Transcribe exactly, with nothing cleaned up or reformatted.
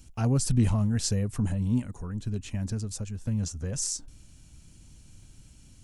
I was to be hung or saved from hanging according to the chances of such a thing as this.